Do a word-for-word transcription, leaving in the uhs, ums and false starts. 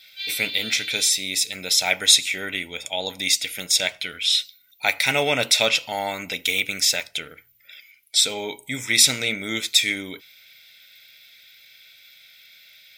different intricacies in the cybersecurity with all of these different sectors. I kind of want to touch on the gaming sector. So you've recently moved to